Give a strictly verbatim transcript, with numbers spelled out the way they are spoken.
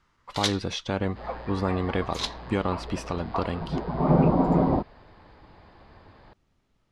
chwalił ze szczerym uznaniem rywal, biorąc pistolet do ręki.